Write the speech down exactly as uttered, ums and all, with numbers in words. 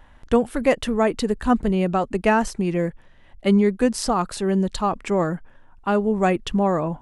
Don't forget to write to the company about the gas meter, and your good socks are in the top drawer. I will write tomorrow.